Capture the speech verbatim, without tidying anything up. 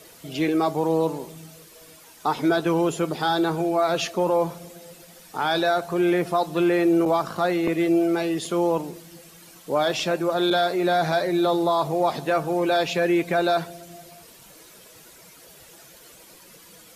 الحج المبرور. أحمده سبحانه وأشكره على كل فضل وخير ميسور، وأشهد أن لا إله إلا الله وحده لا شريك له